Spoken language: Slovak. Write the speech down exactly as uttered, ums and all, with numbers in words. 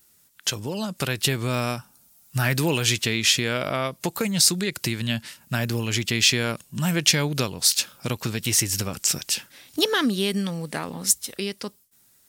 Čo bola pre teba najdôležitejšia a pokojne subjektívne najdôležitejšia, najväčšia udalosť roku dvetisícdvadsať? Nemám jednu udalosť. Je to